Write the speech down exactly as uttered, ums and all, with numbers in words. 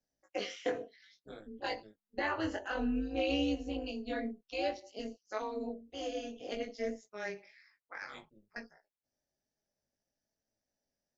But that was amazing, and your gift is so big, and it just like, wow.